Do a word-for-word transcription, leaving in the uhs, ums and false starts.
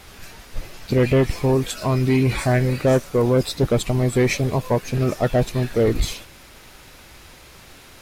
Threaded holes on the handguard provides the customization of optional attachment rails.